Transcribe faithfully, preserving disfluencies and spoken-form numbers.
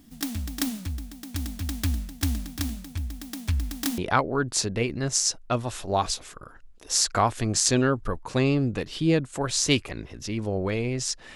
The outward sedateness of a philosopher. The scoffing sinner proclaimed that he had forsaken his evil ways